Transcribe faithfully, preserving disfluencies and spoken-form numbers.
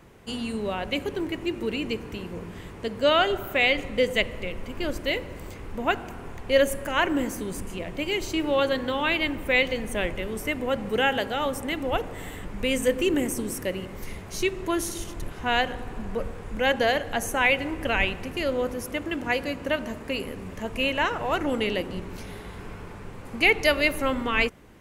You are, देखो तुम कितनी बुरी दिखती हो। द गर्ल फेल्ट डिजेक्टेड, ठीक है, उसने बहुत तिरस्कार महसूस किया, ठीक है। She was annoyed and felt insulted, उसे बहुत बुरा लगा, उसने बहुत बेइज्जती महसूस करी। She pushed her brother aside and cried, ठीक है, वो उसने अपने भाई को एक तरफ धके धकेला और रोने लगी। Get away from my